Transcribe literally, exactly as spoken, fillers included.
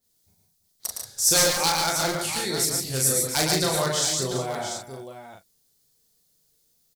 So I, I'm curious because like I did not watch the last.